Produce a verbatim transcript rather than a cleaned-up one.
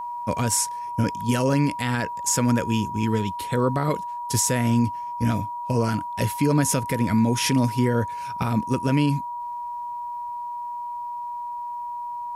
us, you know, yelling at someone that we, we really care about, to saying, you know, hold on, I feel myself getting emotional here. Um, let, let me